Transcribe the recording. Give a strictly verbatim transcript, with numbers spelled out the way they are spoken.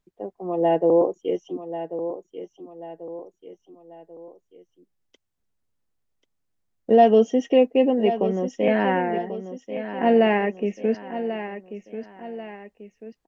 Como la dos y así, como la dos y así, como la dos y así, como la dos y así. La dos es creo que donde conoce a, a la que es su, a la que es su, a la que es su